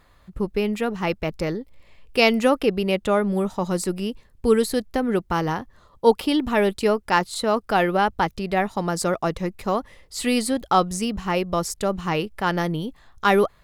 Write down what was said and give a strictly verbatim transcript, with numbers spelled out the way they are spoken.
ভূপেন্দ্ৰ ভাই পেটেল, কেন্দ্ৰ কেবিনেটৰ মোৰ সহযোগী পুৰুষোত্তম ৰূপালা, অখিল ভাৰতীয় কাচ্চ কড়ৱা পাটিদাৰ সমাজৰ অধ্যক্ষ শ্ৰীযুত অৱজী ভাই বস্ত ভাই কানানী আৰু